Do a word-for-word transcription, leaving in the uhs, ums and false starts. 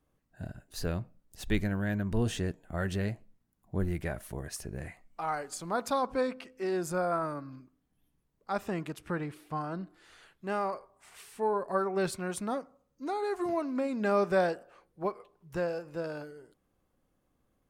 Uh, so, speaking of random bullshit, R J, what do you got for us today? All right, so my topic is, um, I think it's pretty fun. Now, for our listeners, not not everyone may know that what the the